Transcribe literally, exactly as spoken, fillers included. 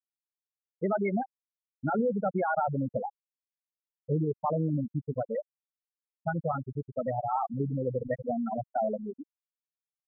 ඒ වගේම නළුවෙකුට අපි ආරාධනය කළා. ඒකේ පළවෙනි පිටුපතේ සංකාන්ත පිටුපතේ හරහා මුදුන වලට දැක ගන්න අවස්ථාව ලැබෙන්නේ.